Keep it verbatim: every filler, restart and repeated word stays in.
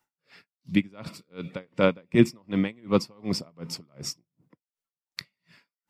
Wie gesagt, da, da, da gilt es noch eine Menge Überzeugungsarbeit zu leisten.